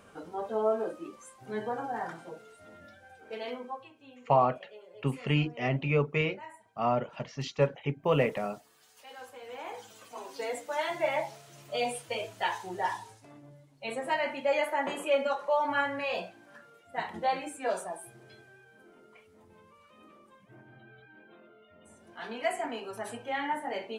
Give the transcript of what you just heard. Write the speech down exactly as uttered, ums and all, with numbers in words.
no como todos los días. No es bueno para nosotros. Tener un poquitín fought to free Antiope or her sister Hippolyta. Pero se ve, como ustedes pueden ver, espectacular. Esas arepitas ya están diciendo, cómanme. Están deliciosas. Amigas y amigos, así quedan las arepitas.